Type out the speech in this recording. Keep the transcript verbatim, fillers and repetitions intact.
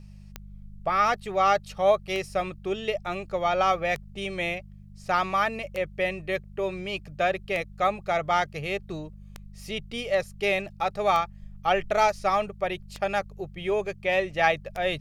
पाँच वा छओ के समतुल्य अङ्कवला व्यक्तिमे सामान्य एपेंडेक्टोमीक दरकेँ कम करबाक हेतु सीटी स्कैन अथवा अल्ट्रासाउण्ड परीक्षणक उपयोग कयल जाइत अछि।